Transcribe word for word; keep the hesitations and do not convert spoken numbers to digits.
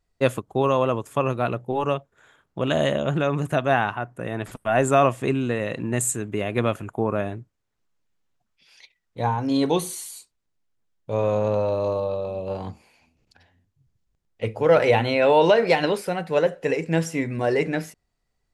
ليا في الكورة ولا بتفرج على كورة ولا ولا بتابعها حتى يعني، فعايز اعرف ايه اللي الناس بيعجبها في الكورة يعني. يعني بص، آه الكرة يعني والله، يعني بص انا اتولدت لقيت نفسي، ما لقيت نفسي